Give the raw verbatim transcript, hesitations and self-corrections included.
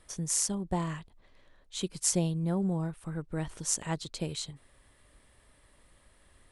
and so bad she could say no more for her breathless agitation.